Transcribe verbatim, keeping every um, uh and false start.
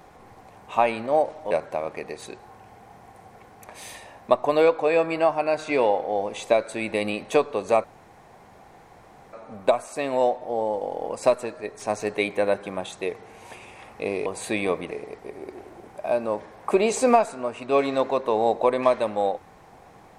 灰のだったわけです。まあ、この暦の話をしたついでにちょっとざ脱線をさせて、させていただきまして、えー、水曜日であのクリスマスの日取りのことをこれまでも